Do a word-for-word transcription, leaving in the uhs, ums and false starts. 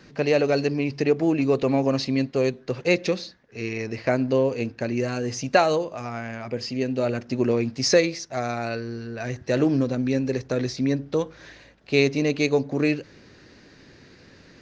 Fiscalía Local del Ministerio Público tomó conocimiento de estos hechos, eh, dejando en calidad de citado, a, apercibiendo al artículo veintiséis, al, a este alumno también del establecimiento que tiene que concurrir